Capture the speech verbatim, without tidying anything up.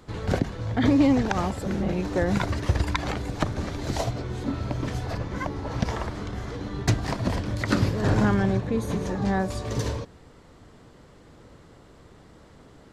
Onion blossom maker. How many pieces it has.